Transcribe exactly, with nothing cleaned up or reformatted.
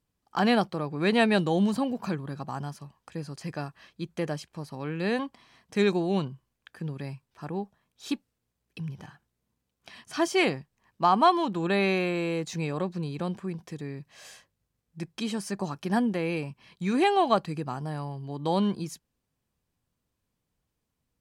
안 해놨더라고요. 왜냐하면 너무 선곡할 노래가 많아서. 그래서 제가 이때다 싶어서 얼른 들고 온 그 노래 바로 힙입니다. 사실 마마무 노래 중에 여러분이 이런 포인트를 느끼셨을 것 같긴 한데 유행어가 되게 많아요. 뭐 넌 is